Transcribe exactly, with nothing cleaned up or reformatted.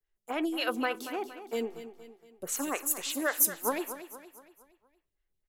any of my kin, and besides, the sheriff's right.